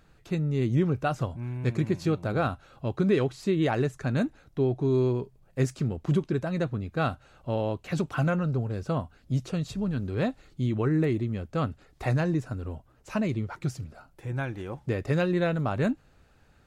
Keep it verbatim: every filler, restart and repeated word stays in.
켄리의 이름을 따서 음. 네, 그렇게 지었다가 어 근데 역시 이 알래스카는 또 그 에스키모 부족들의 땅이다 보니까 어 계속 반환 운동을 해서 이천십오 년도에 이 원래 이름이었던 데날리 산으로 산의 이름이 바뀌었습니다. 데날리요? 네, 데날리라는 말은